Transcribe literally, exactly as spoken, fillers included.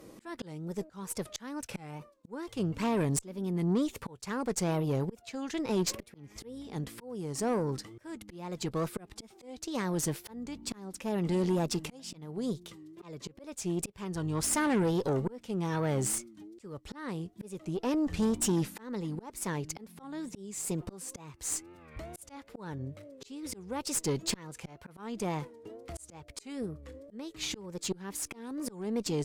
Struggling with the cost of childcare, working parents living in the Neath Port Talbot area with children aged between three and four years old could be eligible for up to thirty hours of funded childcare and early education a week. Eligibility depends on your salary or working hours. To apply, visit the N P T Family website and follow these simple steps. Step one. Choose a registered childcare provider. Step two. Make sure that you have scans or images